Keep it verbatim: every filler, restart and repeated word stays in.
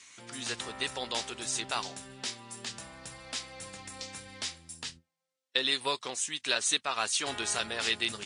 plus être dépendante de ses parents. Elle évoque ensuite la séparation de sa mère et d'Henry.